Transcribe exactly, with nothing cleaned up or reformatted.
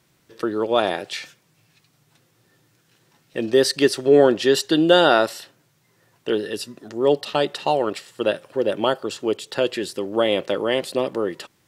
for your latch. And this gets worn just enough. There, it's real tight tolerance for that where that micro switch touches the ramp. That ramp's not very tight.